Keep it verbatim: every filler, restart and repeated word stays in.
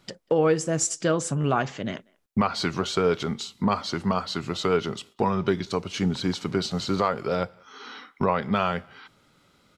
or is there still some life in it? Massive resurgence, massive, massive resurgence. One of the biggest opportunities for businesses out there right now.